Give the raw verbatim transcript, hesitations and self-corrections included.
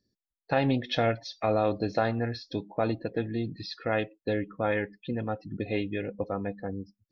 Timing charts allow designers to qualitatively describe the required kinematic behavior of a mechanism.